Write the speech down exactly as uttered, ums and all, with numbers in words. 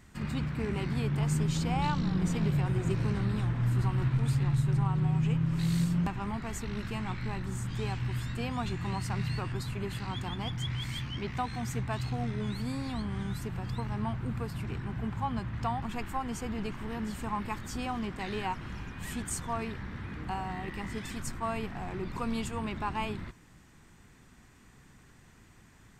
tout de suite que la vie est assez chère, mais on essaye de faire des économies en faisant nos courses et en se faisant à manger. On a vraiment passé le week-end un peu à visiter, à profiter. Moi j'ai commencé un petit peu à postuler sur internet, mais tant qu'on ne sait pas trop où on vit, on ne sait pas trop vraiment où postuler. Donc on prend notre temps. À chaque fois on essaie de découvrir différents quartiers. On est allé à Fitzroy, euh, le quartier de Fitzroy, euh, le premier jour, mais pareil.